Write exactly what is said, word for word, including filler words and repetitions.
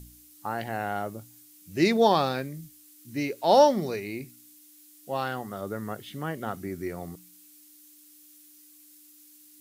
I have the one, the only, well, I don't know, there might, she might not be the only.